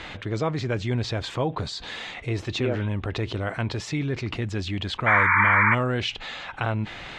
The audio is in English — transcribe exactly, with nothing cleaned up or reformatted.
Because obviously that's UNICEF's focus, is the children yeah. in particular, and to see little kids, as you described, malnourished and